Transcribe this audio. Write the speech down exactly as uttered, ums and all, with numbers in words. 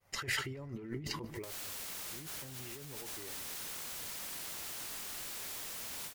Très friand de l'huître plate, l'huître indigène européenne.